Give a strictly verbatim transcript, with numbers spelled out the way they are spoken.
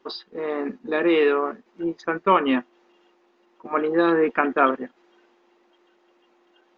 en Laredo y Santoña, comunidades de Cantabria.